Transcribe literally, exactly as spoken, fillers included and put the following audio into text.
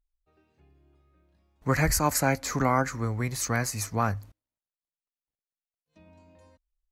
Vertex offset too large when wind stress is one.